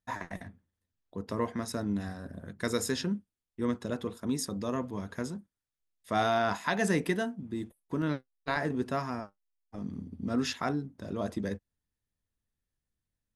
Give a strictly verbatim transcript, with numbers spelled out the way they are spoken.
يعني كنت اروح مثلا آه، كذا سيشن يوم الثلاث والخميس اتدرب وهكذا. فحاجة زي كده بيكون العائد بتاعها ملوش حل دلوقتي بقت